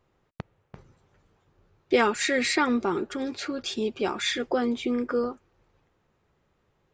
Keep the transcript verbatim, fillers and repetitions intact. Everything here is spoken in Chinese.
表示上榜中粗体表示冠军歌